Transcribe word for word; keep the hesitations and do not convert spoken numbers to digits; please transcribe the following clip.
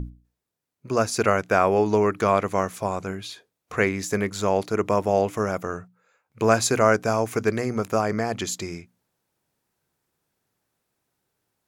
Blessed art thou, O Lord God of our fathers, praised and exalted above all forever. Blessed art thou for the name of thy majesty.